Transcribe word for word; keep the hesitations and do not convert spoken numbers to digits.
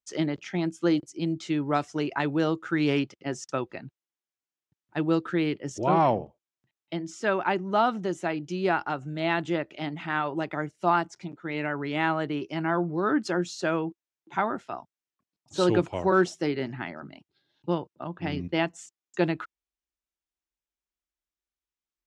and it translates into roughly, I will create as spoken. I will create as spoken. Wow. And so I love this idea of magic and how like our thoughts can create our reality, and our words are so powerful. So, so like, of powerful. course they didn't hire me. Well, okay, mm. that's going to